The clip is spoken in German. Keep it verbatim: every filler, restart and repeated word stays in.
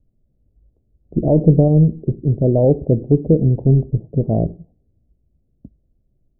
Die Autobahn ist im Verlauf der Brücke im Grundriss gerade.